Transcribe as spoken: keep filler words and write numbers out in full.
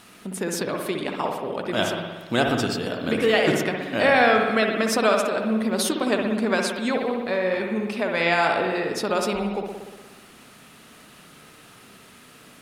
prinsesse Ophelia havfru, og det er ligesom... Ja, hun er prinsesse, ja. Men... Hvilket jeg elsker. ja. øh, men, men så er det også det, at hun kan være superhelt, hun kan være spion, øh, hun kan være... Øh, så er der også en, hun går